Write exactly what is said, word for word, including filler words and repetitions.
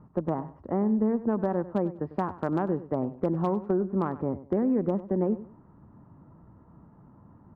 the best, and there's no better place to shop for Mother's Day than Whole Foods Market. They're your destination.